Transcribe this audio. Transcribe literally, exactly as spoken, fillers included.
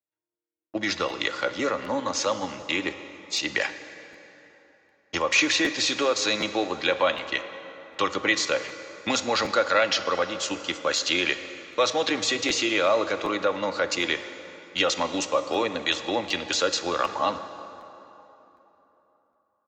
Убеждал я Хавьера, но на самом деле себя. И вообще вся эта ситуация не повод для паники. Только представь, мы сможем как раньше проводить сутки в постели, посмотрим все те сериалы, которые давно хотели. Я смогу спокойно, без гонки написать свой роман.